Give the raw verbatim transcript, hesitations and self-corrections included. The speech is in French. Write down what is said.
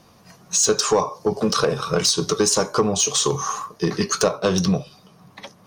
Cette fois, au contraire, elle se dressa comme en sursaut, et écouta avidement.